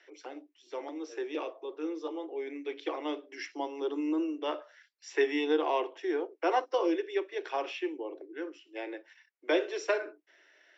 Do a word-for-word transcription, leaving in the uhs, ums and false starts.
Sen zamanla seviye atladığın zaman oyundaki ana düşmanlarının da seviyeleri artıyor. Ben hatta öyle bir yapıya karşıyım bu arada, biliyor musun? Yani bence sen